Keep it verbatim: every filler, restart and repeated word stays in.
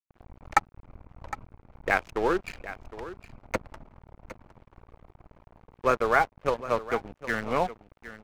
Gas storage. Gas storage. Leather wrap. Tilt and telescoping steering wheel.